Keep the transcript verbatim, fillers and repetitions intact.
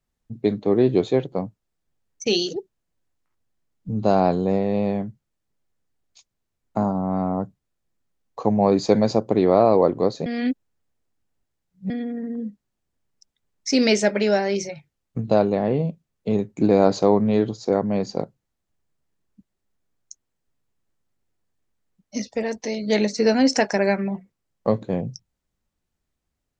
Un pinturillo, ¿cierto? Sí, Dale, ah, como dice mesa privada o algo así. mm, mm, sí, mesa privada dice. Dale ahí y le das a unirse a mesa. Espérate, ya le estoy dando y está cargando. Ok.